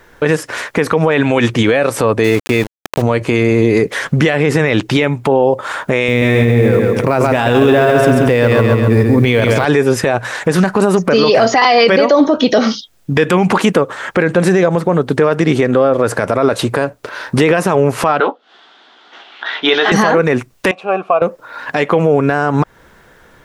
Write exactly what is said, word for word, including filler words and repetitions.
Pues es que es como el multiverso, de que como de que viajes en el tiempo, eh, rasgaduras interuniversales, o sea, es una cosa súper sí, loca. Sí, o sea, de, pero, de todo un poquito. De todo un poquito. Pero entonces, digamos, cuando tú te vas dirigiendo a rescatar a la chica, llegas a un faro, y en ese Ajá. faro, en el techo del faro, hay como una